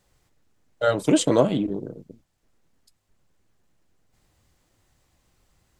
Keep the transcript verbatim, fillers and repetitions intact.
あ、それしかないよ。